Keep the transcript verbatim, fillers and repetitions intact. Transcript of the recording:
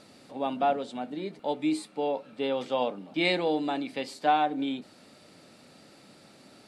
Juan Barros Madrid, obispo de Osorno. Quiero manifestar mi